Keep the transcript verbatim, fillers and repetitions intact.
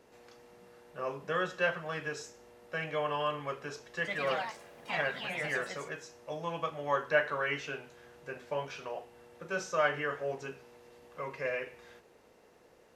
Now there is definitely this thing going on with this particular tent here, here, so it's a little bit more decoration than functional. But this side here holds it okay.